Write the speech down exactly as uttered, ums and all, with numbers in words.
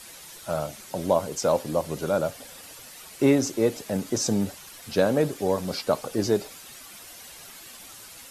uh, Allah itself, Allah wa Jalala, is it an ism jamid or mushtaq? Is it